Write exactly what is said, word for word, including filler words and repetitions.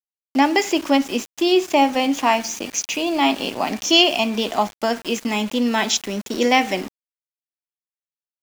Number sequence is T seven five six three nine eight one K and date of birth is nineteenth March twenty eleven.